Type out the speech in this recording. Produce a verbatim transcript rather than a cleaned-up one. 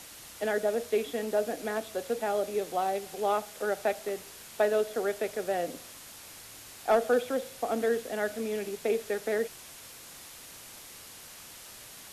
and our devastation doesn't match the totality of lives lost or affected by those horrific events. Our first responders in our community face their fair